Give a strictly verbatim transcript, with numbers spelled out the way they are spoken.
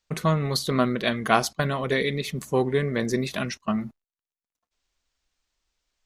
Motoren musste man mit einem Gasbrenner oder Ähnlichem vorglühen, wenn sie nicht ansprangen.